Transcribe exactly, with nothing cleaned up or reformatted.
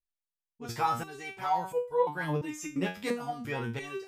Wisconsin is a powerful program with a significant home field advantage